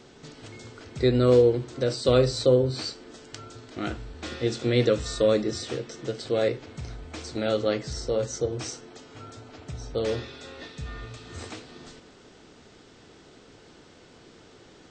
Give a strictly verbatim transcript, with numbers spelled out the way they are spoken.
Do you know the soy sauce? Right. It's made of soy, this shit. That's why it smells like soy sauce. So